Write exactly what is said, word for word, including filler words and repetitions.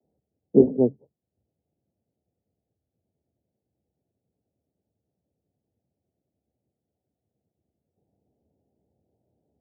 Exact.